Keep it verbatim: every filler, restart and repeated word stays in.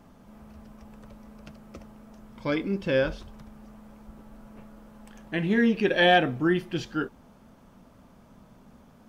Clayton Test. And here you could add a brief description.